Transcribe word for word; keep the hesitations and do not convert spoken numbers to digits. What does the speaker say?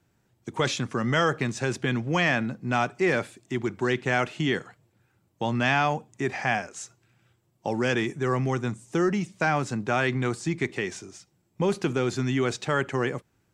The question for Americans has been when, not if, it would break out here. Well, now it has. Already, there are more than thirty thousand diagnosed Zika cases, most of those in the U S territory of